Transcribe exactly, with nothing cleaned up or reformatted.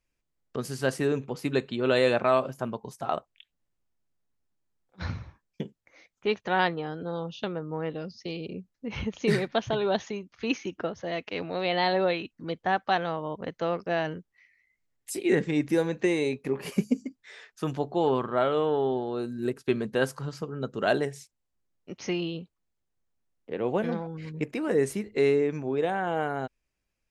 Entonces ha sido imposible que yo lo haya agarrado estando acostado. Qué extraño, no, yo me muero si, si me pasa algo así físico, o sea, que mueven algo y me tapan o me tocan. Sí, definitivamente creo que es un poco raro el experimentar las cosas sobrenaturales. Sí, Pero bueno, no, no. ¿qué te iba a decir? Eh, me voy a ir a